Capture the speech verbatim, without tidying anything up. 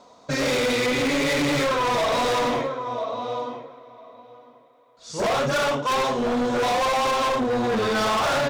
صدق الله العظيم.